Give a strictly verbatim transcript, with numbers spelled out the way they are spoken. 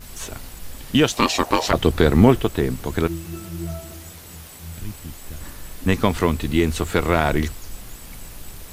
Io stesso ho pensato per molto tempo che la nei confronti di Enzo Ferrari,